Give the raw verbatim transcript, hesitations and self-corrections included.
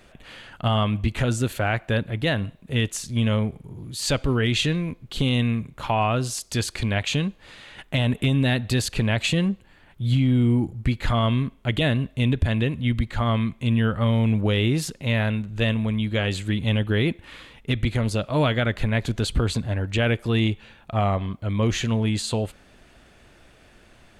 Um, because the fact that, again, it's, you know, separation can cause disconnection. And in that disconnection, you become, again, independent. You become in your own ways. And then when you guys reintegrate, it becomes a, oh, I got to connect with this person energetically, um, emotionally, soul.